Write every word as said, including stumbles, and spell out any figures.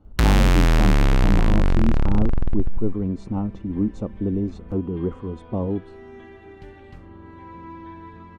How, with quivering snout, he roots up lilies, odoriferous bulbs.